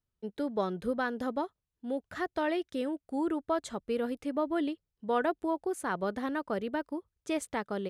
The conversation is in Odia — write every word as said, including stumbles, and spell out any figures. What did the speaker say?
କିନ୍ତୁ ବନ୍ଧୁବାନ୍ଧବ ମୁଖା ତଳେ କେଉଁ କୁରୂପ ଛପି ରହିଥିବ ବୋଲି ବଡ଼ପୁଅକୁ ସାବଧାନ କରିବାକୁ ଚେଷ୍ଟା କଲେ ।